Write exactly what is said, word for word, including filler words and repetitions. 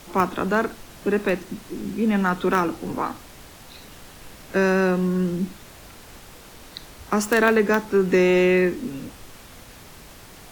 patra, dar, repet, vine natural cumva. Asta era legat de